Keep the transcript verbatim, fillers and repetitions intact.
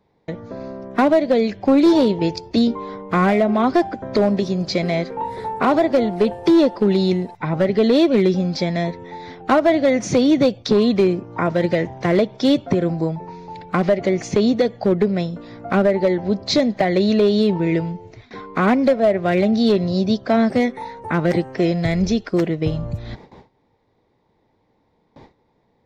அவர்கள் குழியை வெட்டி ஆழமாக தோண்டுகின்றனர். அவர்கள் வெட்டிய குழியில் அவர்களே விழுகின்றனர். அவர்கள் செய்த கேடு அவர்கள் தலைக்கே திரும்பும். அவர்கள் செய்த கொடுமை அவர்கள் உச்சன் தலையிலேயே விழும். ஆண்டவர் வழங்கிய நீதிக்காக அவருக்கு நன்றி கூறுவேன்.